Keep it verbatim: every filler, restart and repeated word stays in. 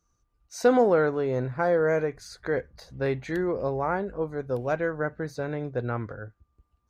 Similarly, in hieratic script, they drew a line over the letter representing the number.